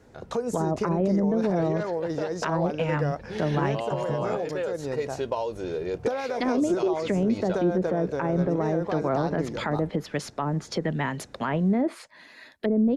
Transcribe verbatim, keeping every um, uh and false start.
吞噬天地，我们因为我们以前喜欢玩那个，对，我们这个年代可以吃包子的，对对对， Now, it may be strange that Jesus says, I am the light of the world as part of his response to the man's blindness, but it makes